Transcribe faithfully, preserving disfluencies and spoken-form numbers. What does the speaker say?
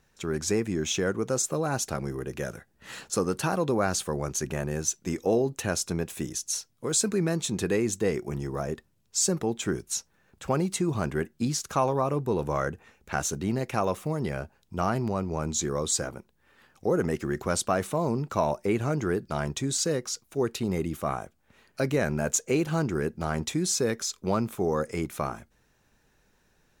Xavier shared with us the last time we were together. So the title to ask for once again is The Old Testament Feasts, or simply mention today's date when you write Simple Truths, twenty-two hundred East Colorado Boulevard, Pasadena, California, nine one one zero seven. Or to make a request by phone, call eight hundred, nine two six, one four eight five. Again, that's eight hundred, nine two six, one four eight five.